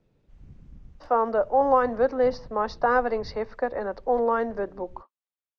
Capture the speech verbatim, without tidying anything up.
Fan de online wurdlist mei staveringshifker en it online wurdboek.